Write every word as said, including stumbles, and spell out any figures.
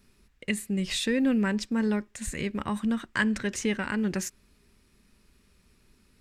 ist nicht schön und manchmal lockt es eben auch noch andere Tiere an und das